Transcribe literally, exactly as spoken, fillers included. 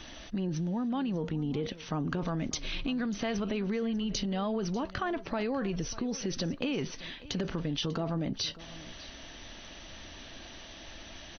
means more money will be needed from government. Ingram says what they really need to know is what kind of priority the school system is to the provincial government.